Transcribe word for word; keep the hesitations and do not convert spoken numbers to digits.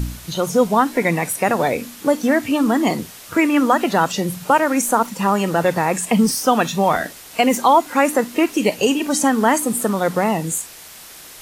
You'll want for your next getaway, like European linen, premium luggage options, buttery soft Italian leather bags, and so much more. And is all priced at fifty to eighty percent less than similar brands.